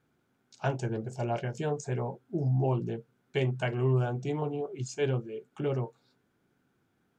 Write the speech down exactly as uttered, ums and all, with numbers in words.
Antes de empezar la reacción, cero coma uno mol de pentacloruro de antimonio y cero de cloro